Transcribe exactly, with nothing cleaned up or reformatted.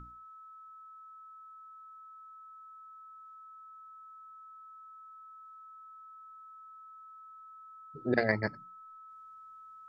ยังไงฮะ